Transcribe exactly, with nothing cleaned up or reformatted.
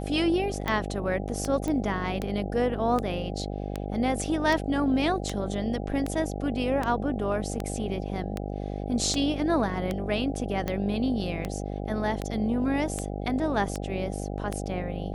Few years afterward, the Sultan died in a good old age, and as he left no male children, the Princess Buddir al-Buddoor succeeded him, and she and Aladdin reigned together many years and left a numerous and illustrious posterity.